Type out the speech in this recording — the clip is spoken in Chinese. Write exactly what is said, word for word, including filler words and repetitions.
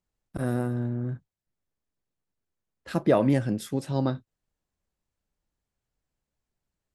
嗯、它表面很粗糙吗？